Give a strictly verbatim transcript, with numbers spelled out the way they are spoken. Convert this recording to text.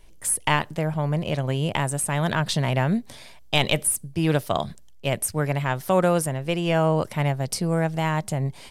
at their home in Italy as a silent auction item, and it's beautiful. It's we're going to have photos and a video, kind of a tour of that, and